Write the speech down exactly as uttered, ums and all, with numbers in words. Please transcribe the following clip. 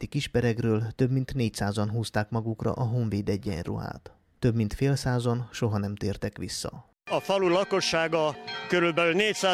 melletti Kisperegről több mint négyszázan húzták magukra a Honvéd egyenruhát. Több mint fél százan soha nem tértek vissza. A falu lakossága körülbelül négyszáz